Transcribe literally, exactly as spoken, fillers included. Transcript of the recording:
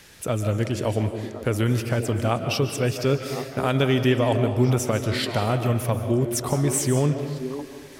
Also dann wirklich auch um Persönlichkeits- und Datenschutzrechte. Eine andere Idee war auch eine bundesweite Stadionverbotskommission.